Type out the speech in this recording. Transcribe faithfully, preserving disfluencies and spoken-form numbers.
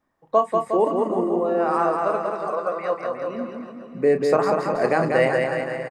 حطها في الفرن وعلى درجة حرارة مية وتمانين ب بصراحة بتبقى جامدة يعني.